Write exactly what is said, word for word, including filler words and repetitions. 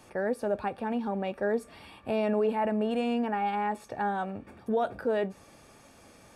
So the Pike County Homemakers, and we had a meeting, and I asked um, what could